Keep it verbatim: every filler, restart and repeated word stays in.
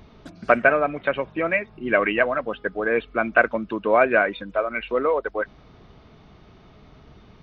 El pantano da muchas opciones y la orilla, bueno, pues te puedes plantar con tu toalla y sentado en el suelo o te puedes